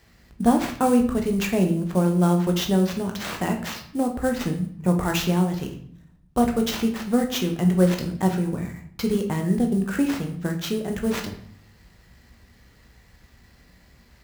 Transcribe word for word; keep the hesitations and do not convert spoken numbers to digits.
Thus are we put in training for a love which knows not sex, nor person, nor partiality, but which seeks virtue and wisdom everywhere, to the end of increasing virtue and wisdom.